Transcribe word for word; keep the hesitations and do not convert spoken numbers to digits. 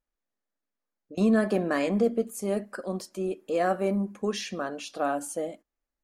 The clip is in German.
Wiener Gemeindebezirk und die Erwin-Puschmann-Straße.